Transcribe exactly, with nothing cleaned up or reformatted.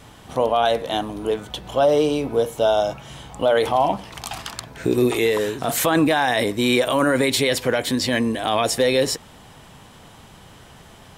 Pro Live and Live to Play with uh, Larry Hall, who is a fun guy, the owner of H A S Productions here in uh, Las Vegas.